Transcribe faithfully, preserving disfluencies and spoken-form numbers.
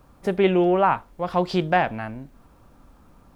จะไปรู้ล่ะว่าเขาคิดแบบนั้น